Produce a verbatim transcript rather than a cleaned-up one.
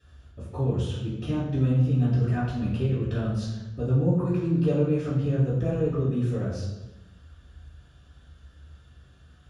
Of course, we can't do anything until Captain McKay returns, but the more quickly we get away from here, the better it will be for us.